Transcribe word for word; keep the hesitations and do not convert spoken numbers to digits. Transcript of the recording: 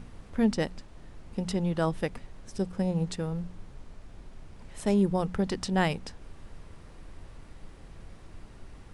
Print it, continued Elphick, still clinging to him. Say you won't print it tonight.